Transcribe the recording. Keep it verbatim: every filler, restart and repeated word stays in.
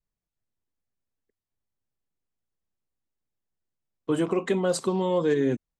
Pues yo creo que más como de